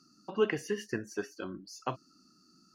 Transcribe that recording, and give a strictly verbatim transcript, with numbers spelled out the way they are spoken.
Public assistance systems